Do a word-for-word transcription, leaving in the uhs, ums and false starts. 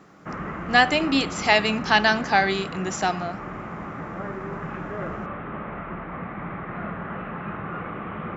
Nothing beats having Panang Curry in the summer.